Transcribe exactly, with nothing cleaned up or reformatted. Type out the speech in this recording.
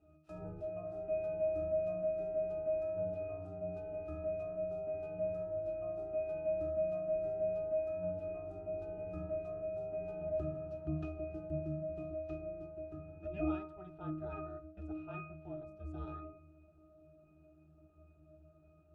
Driver is a high-performance design